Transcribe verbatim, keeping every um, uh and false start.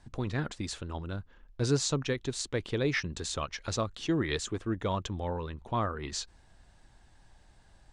point out these phenomena as a subject of speculation to such as are curious with regard to moral inquiries.